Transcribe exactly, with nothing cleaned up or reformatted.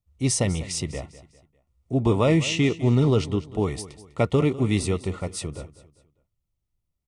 и самих себя. Убывающие уныло ждут поезд, который увезет их отсюда.